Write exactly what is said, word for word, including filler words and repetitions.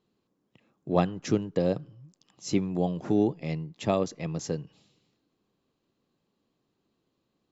Wang Chunde, Sim Wong Hoo and Charles Emmerson.